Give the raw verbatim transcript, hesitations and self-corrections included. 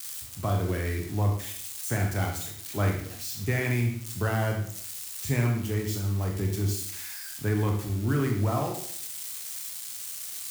by the way, looked fantastic. Like Danny, Brad, Tim, Jason, like they just, they looked really well.